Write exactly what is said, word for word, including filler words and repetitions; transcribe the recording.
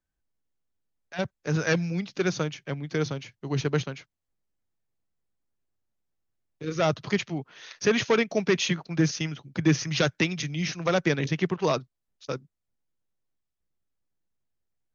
É, é, é muito interessante, é muito interessante. Eu gostei bastante. Exato, porque, tipo, se eles forem competir com The Sims, com o que The Sims já tem de nicho, não vale a pena, a gente tem que ir pro outro lado, sabe?